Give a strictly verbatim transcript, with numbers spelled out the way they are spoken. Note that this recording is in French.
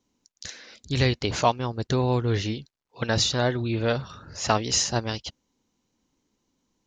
Il a été formé en météorologie au National Weather Service américain.